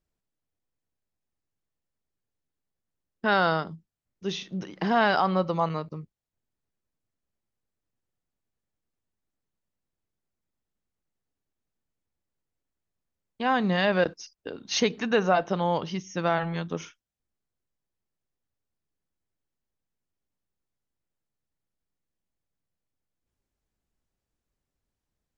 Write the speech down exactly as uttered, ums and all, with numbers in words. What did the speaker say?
Ha. Dış ha anladım anladım. Yani evet. Şekli de zaten o hissi vermiyordur.